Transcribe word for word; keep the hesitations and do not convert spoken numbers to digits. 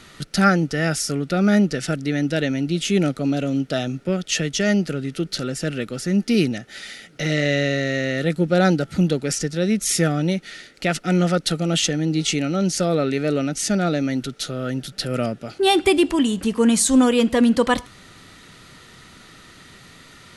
L'importante è assolutamente far diventare Mendicino come era un tempo, cioè centro di tutte le serre cosentine, e recuperando appunto queste tradizioni che hanno fatto conoscere Mendicino non solo a livello nazionale ma in, tutto, in tutta Europa. Niente di politico, nessun orientamento partitico.